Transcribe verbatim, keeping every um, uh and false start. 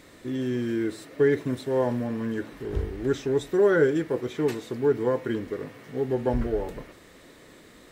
И, по их словам, он у них вышел из строя и потащил за собой два принтера, оба Bambu Lab.